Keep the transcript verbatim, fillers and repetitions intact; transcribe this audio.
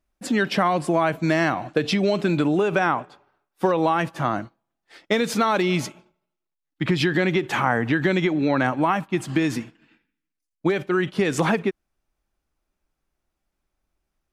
in your child's life now that you want them to live out for a lifetime. And it's not easy because you're going to get tired. You're going to get worn out. Life gets busy. We have three kids. Life gets